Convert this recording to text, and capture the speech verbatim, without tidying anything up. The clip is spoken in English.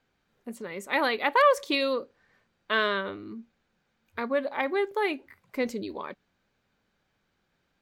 It's nice. I like. I thought it was cute. Um, I would. I would like continue watching.